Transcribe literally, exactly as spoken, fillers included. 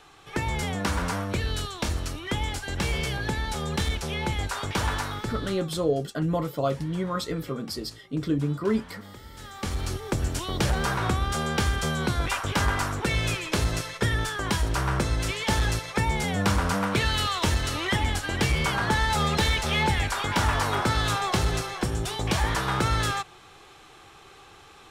Frequently absorbed and modified numerous influences, including Greek,